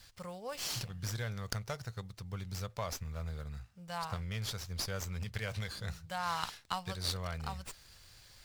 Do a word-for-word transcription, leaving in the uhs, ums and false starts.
проще. Типа без реального контакта как будто более безопасно, да, наверное? Да. Что там меньше с этим связано неприятных да. а переживаний. Вот, а вот